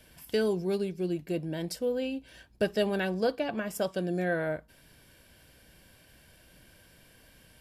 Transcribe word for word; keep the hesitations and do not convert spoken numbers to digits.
feel really, really good mentally. But then when I look at myself in the mirror,